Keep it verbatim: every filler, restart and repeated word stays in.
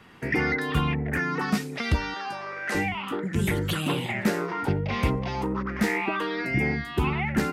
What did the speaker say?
Weekend.